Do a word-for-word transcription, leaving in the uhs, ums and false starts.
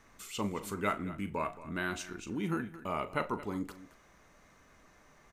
somewhat forgotten bebop masters. And we heard uh, Pepper Plink